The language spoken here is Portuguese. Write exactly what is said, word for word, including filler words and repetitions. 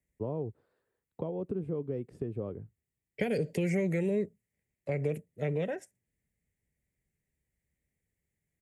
LOL. Qual outro jogo aí que você joga? Cara, eu tô jogando agora, agora